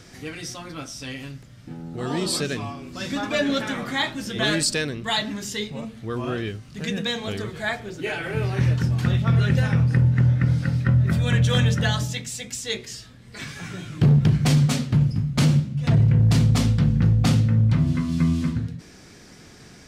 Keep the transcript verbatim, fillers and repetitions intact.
you have any songs about Satan? Where were you sitting? Like Good, the Bad, and Left Over Crack was about Where were you standing? riding with Satan. What? Where what? were you? The Good, the Bad, and Left Over Crack was about. Yeah, I really like that song. Like, how like that? If you want to join us, dial six six six.